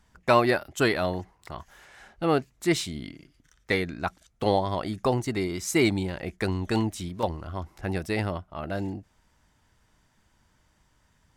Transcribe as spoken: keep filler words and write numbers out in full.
九页最后啊，那么这是第六段吼，伊讲即个生命的光光之梦啦吼，参照这吼啊，咱